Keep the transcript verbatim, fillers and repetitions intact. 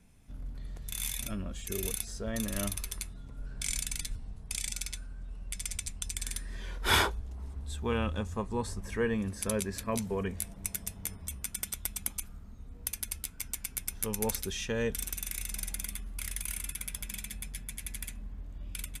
I'm not sure what to say now. Swear if I've lost the threading inside this hub body. If I've lost the shape.